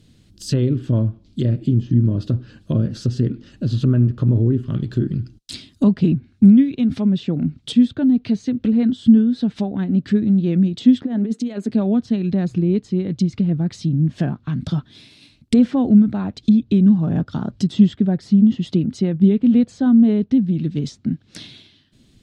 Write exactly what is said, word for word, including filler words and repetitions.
tale for ja, en syg moster og sig selv. Altså, så man kommer hurtigt frem i køen. Okay, ny information. Tyskerne kan simpelthen snyde sig foran i køen hjemme i Tyskland, hvis de altså kan overtale deres læge til, at de skal have vaccinen før andre. Det får umiddelbart i endnu højere grad det tyske vaccinesystem til at virke lidt som det vilde vesten.